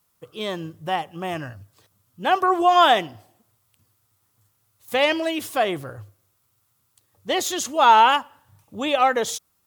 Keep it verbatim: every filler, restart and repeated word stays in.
in that manner. Number one, family favor. This is why we are to